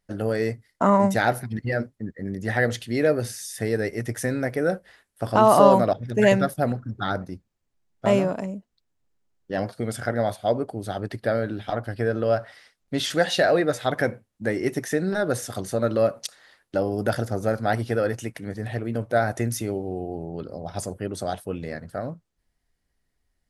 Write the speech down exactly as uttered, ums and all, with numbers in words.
اللي هو ايه، انت اه عارفه ان هي ان دي حاجه مش كبيره، بس هي ضايقتك سنه كده، اه فخلصانه اه لو حصل حاجه فهمت. تافهه ممكن تعدي. فاهمه؟ ايوه ايوه. يعني ممكن تكوني مثلا خارجه مع اصحابك وصاحبتك تعمل حركه كده اللي هو مش وحشه قوي، بس حركه ضايقتك سنه، بس خلصانه اللي هو لو دخلت هزرت معاكي كده وقالت لك كلمتين حلوين وبتاع هتنسي و... وحصل خير وصباح الفل يعني. فاهمه؟